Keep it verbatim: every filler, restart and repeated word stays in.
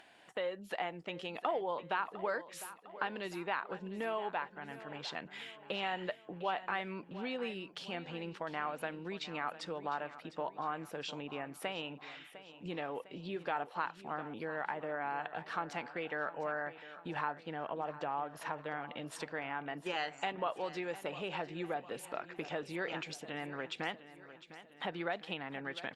methods and thinking, oh, well, that works. I'm going to do that with no background information. And what I'm really campaigning for now is I'm reaching out to a lot of people on social media and saying, you know, you've got a platform. You're either a, a content creator or you have, you know, a lot of dogs have their own Instagram. And, yes. and what we'll do is say, hey, have you read this book? Because you're interested in enrichment. Have you read Canine Enrichment